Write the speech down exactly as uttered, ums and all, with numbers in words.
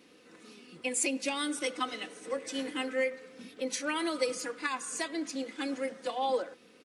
In Saint John's, they come in at fourteen hundred dollars. In Toronto, they surpass seventeen hundred dollars.